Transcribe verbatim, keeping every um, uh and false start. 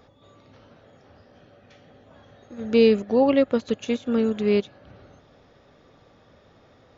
вбей в гугле постучись в мою дверь